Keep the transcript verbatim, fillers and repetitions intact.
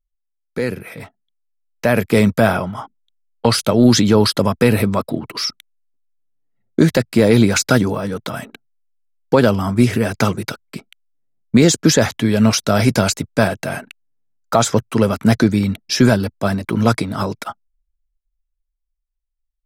Perhe. Tärkein pääoma. Osta uusi joustava perhevakuutus. Yhtäkkiä Elias tajuaa jotain. Pojalla on vihreä talvitakki. Mies pysähtyy ja nostaa hitaasti päätään. Kasvot tulevat näkyviin syvälle painetun lakin alta.